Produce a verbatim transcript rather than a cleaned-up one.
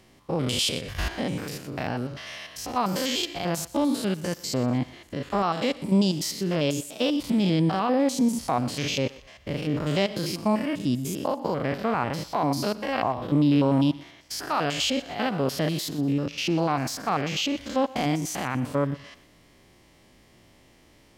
Unisce. Sponsorship and sponsorizzazione. The project needs to raise eight million dollars in sponsorship. Perché il progetto si concretizzi occorre trovare sponsor per otto milioni. Scholarship è la borsa di studio. She won scholarship to attend Stanford.